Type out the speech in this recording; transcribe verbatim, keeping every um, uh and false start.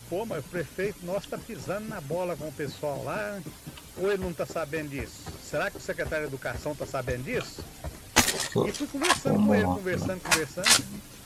Pô, mas o prefeito nosso tá pisando na bola com o pessoal lá, né? Ou ele não tá sabendo disso? Será que o secretário de Educação tá sabendo disso? E fui conversando com ele, conversando, conversando.